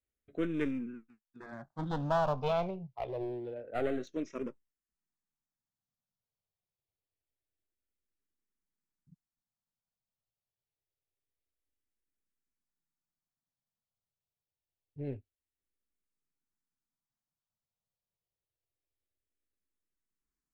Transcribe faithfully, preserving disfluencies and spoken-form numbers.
كل ال... كل المعرض يعني على ال... على السبونسر ده. مم.